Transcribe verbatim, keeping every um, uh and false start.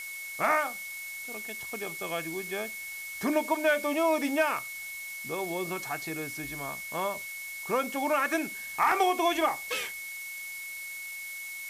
아? 저렇게 철이 없어가지고 이제 등록금 낼 돈이 어딨냐? 너 원서 자체를 쓰지 마. 어? 그런 쪽으로는 하여튼 아무것도 거지 마.